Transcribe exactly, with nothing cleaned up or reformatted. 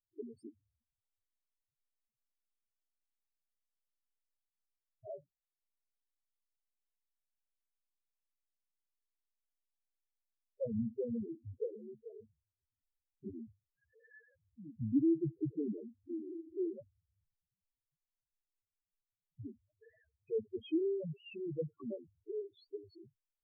楽しい。はい。にかいめのにかいめのグレートストーリーっていう映画。えっと、主演はヒュー・ジャックマンってしてるし、